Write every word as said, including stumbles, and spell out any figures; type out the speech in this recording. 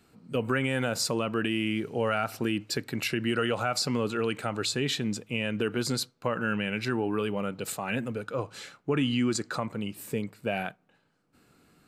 they'll bring in a celebrity or athlete to contribute, or you'll have some of those early conversations and their business partner or manager will really want to define it. And they'll be like, oh, what do you as a company think that